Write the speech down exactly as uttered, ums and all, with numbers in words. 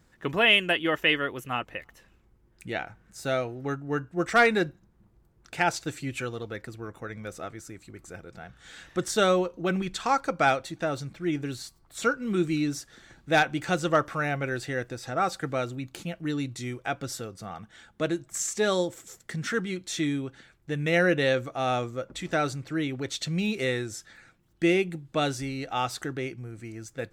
complain that your favorite was not picked. Yeah, so we're we're we're trying to cast the future a little bit because we're recording this obviously a few weeks ahead of time. But so when we talk about two thousand three, there's certain movies that because of our parameters here at This Had Oscar Buzz, we can't really do episodes on, but it still f- contribute to the narrative of two thousand three, which to me is big, buzzy Oscar bait movies that